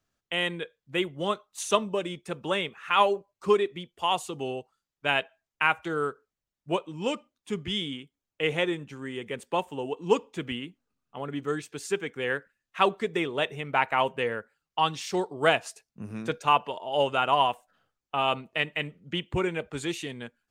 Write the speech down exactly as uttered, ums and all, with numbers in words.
and they want somebody to blame. How could it be possible that after what looked to be a head injury against Buffalo, what looked to be, I want to be very specific there, how could they let him back out there on short rest mm-hmm. to top all of that off um, and, and be put in a position